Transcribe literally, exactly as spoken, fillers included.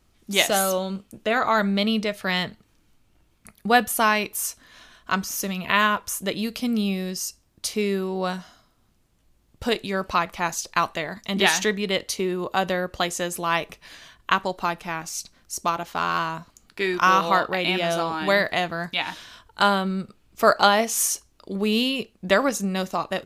Yes. So there are many different websites, I'm assuming apps, that you can use to put your podcast out there and yeah. distribute it to other places like Apple Podcast, Spotify, Google, iHeartRadio, Amazon, wherever. Yeah. Um, for us, we there was no thought that